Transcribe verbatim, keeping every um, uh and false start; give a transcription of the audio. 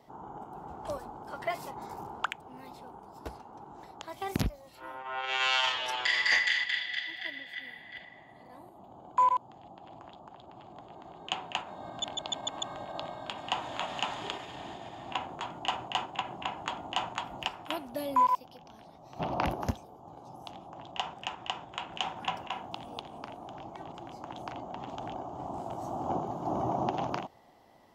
Ой, как раз я начал. Как раз я зашел. Как обычно. Раунд. Вот дальность экипажа.